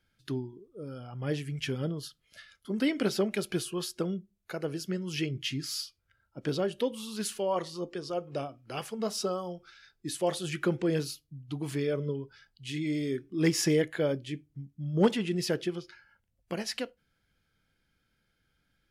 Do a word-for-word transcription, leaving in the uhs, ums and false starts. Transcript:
uh, há mais de vinte anos, tu não tem a impressão que as pessoas estão cada vez menos gentis, apesar de todos os esforços, apesar da, da fundação, esforços de campanhas do governo, de lei seca, de um monte de iniciativas, parece que a